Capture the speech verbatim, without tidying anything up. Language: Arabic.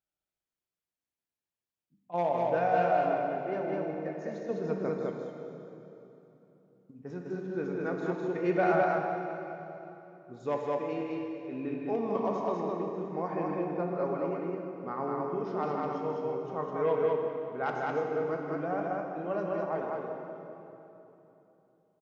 اه، ده الاغلبيه، وتاسيس الطب ذات نفسه. تاسيس الطب ذات نفسه في ايه بقى؟ بالظبط، في ايه اللي الام اصلا والطفل في مراحل النمو بتاعته الاوليه ما عودوش على النشاط، ما عودوش على الرياضه. بالعكس، دلوقتي الامهات كلها الولد بيعيط،